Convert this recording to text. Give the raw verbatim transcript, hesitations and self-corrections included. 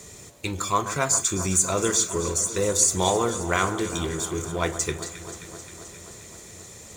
In contrast to these other squirrels, they have smaller, rounded ears with white tipped.